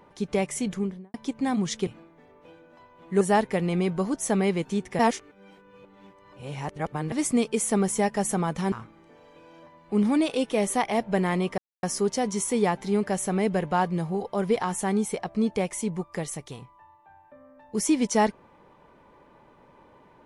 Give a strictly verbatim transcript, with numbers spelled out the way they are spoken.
कि टैक्सी ढूंढना कितना मुश्किल, इंतजार करने में बहुत समय व्यतीत कर ट्रेविस ने इस समस्या का समाधान। उन्होंने एक ऐसा ऐप बनाने का सोचा जिससे यात्रियों का समय बर्बाद न हो और वे आसानी से अपनी टैक्सी बुक कर सकें। उसी विचार